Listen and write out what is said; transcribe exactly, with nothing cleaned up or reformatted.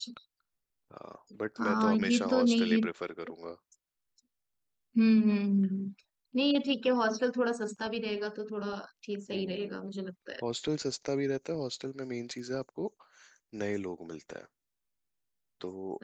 हाँ बट मैं तो हाँ, ये हमेशा तो नहीं, हॉस्टल ही ये प्रेफर करूंगा। हम्म हम्म हम्म। नहीं, ये ठीक है, हॉस्टल थोड़ा सस्ता भी रहेगा तो थोड़ा ठीक सही हम्म रहेगा, मुझे लगता है। हॉस्टल सस्ता भी रहता है, हॉस्टल में मेन चीज है आपको नए लोग मिलता है, तो